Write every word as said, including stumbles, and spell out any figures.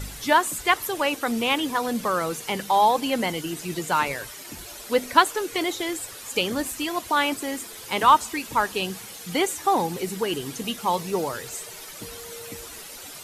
just steps away from Nanny Helen Burroughs and all the amenities you desire. With custom finishes, stainless steel appliances, and off-street parking, this home is waiting to be called yours.